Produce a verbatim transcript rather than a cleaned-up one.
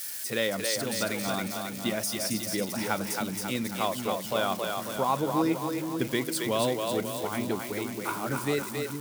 Today, I'm Today, still I'm betting still on betting the S E C to be able to have a team in the College Football Playoff. Probably the Big twelve would find a way out of it.